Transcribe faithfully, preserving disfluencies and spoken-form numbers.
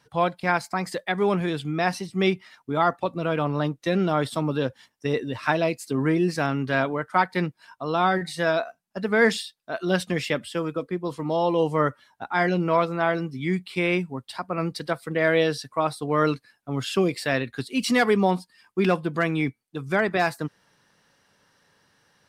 podcast. Thanks to everyone who has messaged me. We are putting it out on LinkedIn now, some of the, the, the highlights, the reels, and uh, we're attracting a large, uh, a diverse uh, listenership. So we've got people from all over uh, Ireland, Northern Ireland, the U K. We're tapping into different areas across the world, and we're so excited because each and every month we love to bring you the very best.